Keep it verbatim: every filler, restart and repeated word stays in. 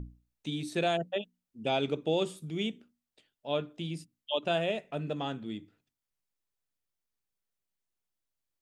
तीसरा है गालगपोस द्वीप। और तीस चौथा है अंडमान द्वीप।